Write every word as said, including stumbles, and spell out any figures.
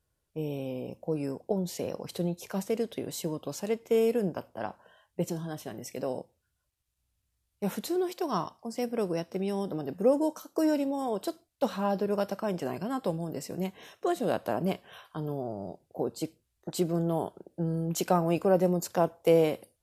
えー、こういう音声を人に聞かせるという仕事をされているんだったら別の話なんですけど、いや普通の人が音声ブログやってみようと思ってブログを書くよりもちょっとハードルが高いんじゃないかなと思うんですよね。文章だったらね、あのこうじ自分の、うん、時間をいくらでも使って